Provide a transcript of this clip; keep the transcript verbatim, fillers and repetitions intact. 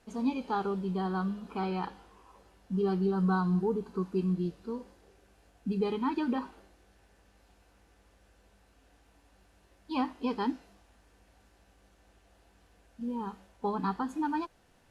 biasanya ditaruh di dalam kayak bila-bila bambu, ditutupin gitu, dibiarin aja udah. Iya, iya kan? Iya, pohon apa sih namanya?